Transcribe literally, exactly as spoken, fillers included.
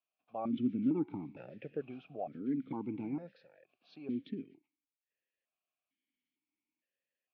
bonds with another compound to produce water and carbon dioxide, C O two.